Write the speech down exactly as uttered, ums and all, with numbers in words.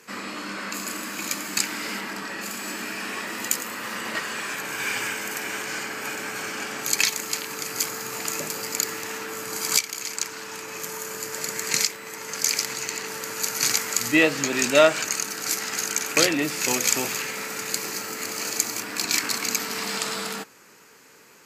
Без вреда пылесосу.